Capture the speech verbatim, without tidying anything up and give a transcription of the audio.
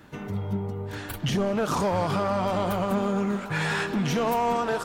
جان خواهر، جان